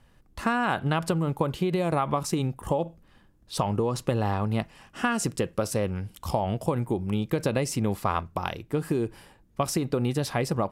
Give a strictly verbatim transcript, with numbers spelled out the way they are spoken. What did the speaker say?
ถ้านับจำนวนคนที่ได้รับวัคซีนครบสองโดสไปแล้วเนี่ย ห้าสิบเจ็ดเปอร์เซ็นต์ ของคนกลุ่มนี้ก็จะได้ซิโนฟาร์มไปก็คือวัคซีนตัวนี้จะใช้สำหรับ